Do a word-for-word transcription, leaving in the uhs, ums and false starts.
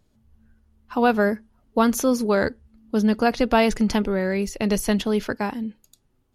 However, Wansel's work was neglected by his contemporaries and essentially forgotten.